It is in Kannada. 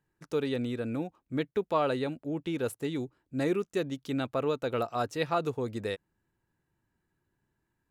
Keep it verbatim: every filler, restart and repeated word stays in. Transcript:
ತೊರೆಯ ನೀರನ್ನು ಮೆಟ್ಟುಪಾಳಯಂ ಊಟಿ ರಸ್ತೆಯು ನೈಋತ್ಯ ದಿಕ್ಕಿನ ಪರ್ವತಗಳ ಆಚೆ ಹಾದುಹೋಗಿದೆ.